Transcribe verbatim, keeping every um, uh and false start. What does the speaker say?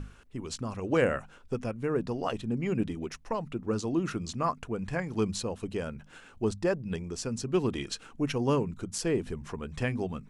He was not aware that that very delight in immunity which prompted resolutions not to entangle himself again was deadening the sensibilities which alone could save him from entanglement.